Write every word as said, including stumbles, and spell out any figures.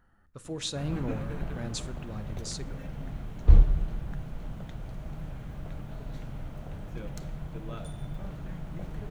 Before saying more, Ransford lighted a cigarette. Phil, good luck.